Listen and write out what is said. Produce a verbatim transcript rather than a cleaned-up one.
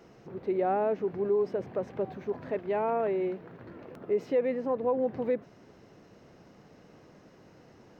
Embouteillage, au boulot, ça se passe pas toujours très bien. Et, et s'il y avait des endroits où on pouvait